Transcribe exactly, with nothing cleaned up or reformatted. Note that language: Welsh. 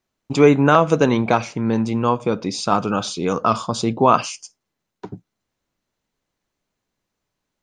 dweud na fydden ni'n gallu mynd i nofio dydd Sadwrn ar Sul achos ei gwallt.